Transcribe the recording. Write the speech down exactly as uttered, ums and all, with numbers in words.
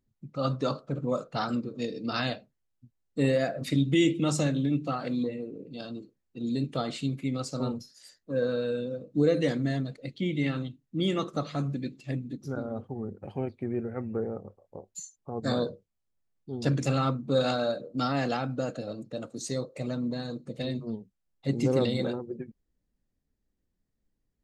تقضي اكتر وقت عنده إيه، معاه؟ إيه، في البيت مثلا اللي انت اللي يعني اللي انتوا عايشين فيه مثلا. مم. آه، ولاد عمامك اكيد، يعني مين اكتر حد بتحب ت- لا، أخوي أخوي الكبير يحب أقعد معي. آه، مم. تحب تلعب آه، معاه العاب بقى تنافسيه والكلام ده، انت فاهم؟ مم. حته نلعب العيله. ألعاب فيديو